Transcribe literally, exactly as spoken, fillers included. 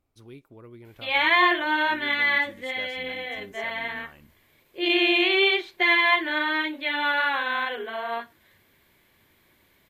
This week, what are we going to talk about? We are going to discuss nineteen seventy-nine. Isten angyala